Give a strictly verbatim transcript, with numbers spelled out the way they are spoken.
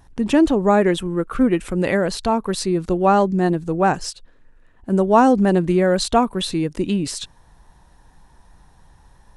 The gentle riders were recruited from the aristocracy of the wild men of the West, and the wild men of the aristocracy of the East.